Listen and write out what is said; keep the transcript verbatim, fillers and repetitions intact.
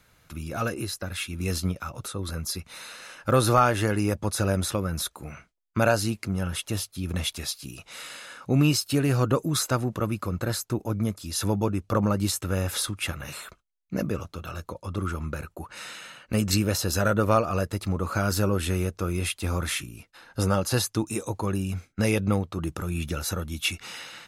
mrtví, ale i starší vězni a odsouzenci. Rozváželi je po celém Slovensku. Mrazík měl štěstí v neštěstí. Umístili ho do ústavu pro výkon trestu odnětí svobody pro mladistvé v Sučanech. Nebylo to daleko od Ružomberku. Nejdříve se zaradoval, ale teď mu docházelo, že je to ještě horší. Znal cestu i okolí, nejednou tudy projížděl s rodiči.